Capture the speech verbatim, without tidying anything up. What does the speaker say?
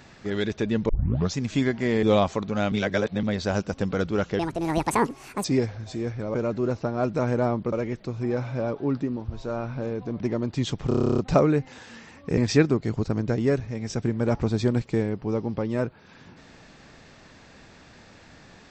Que ver este tiempo no significa que la fortuna de la calema y esas altas temperaturas que hemos tenido los días pasados. Así es, así es. Las temperaturas tan altas eran para que estos días eh, últimos, esas eh, prácticamente insoportables. Eh, es cierto que justamente ayer, en esas primeras procesiones que pude acompañar,